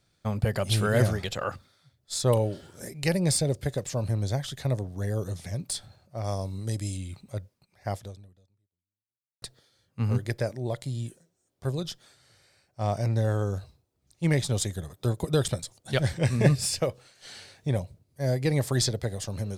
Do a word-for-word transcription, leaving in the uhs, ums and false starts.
own pickups for yeah. every guitar. So getting a set of pickups from him is actually kind of a rare event. Um, maybe a half a dozen, a dozen, mm-hmm. or get that lucky privilege. Uh, and they're, he makes no secret of it. They're, they're expensive. Yep. Mm-hmm. So, you know, uh, getting a free set of pickups from him is